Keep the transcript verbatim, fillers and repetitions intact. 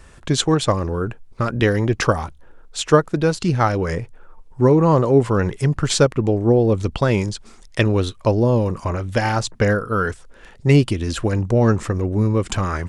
moved his horse onward, not daring to trot, struck the dusty highway, rode on over an imperceptible roll of the plains, and was alone on a vast bare earth, naked as when born from the womb of time.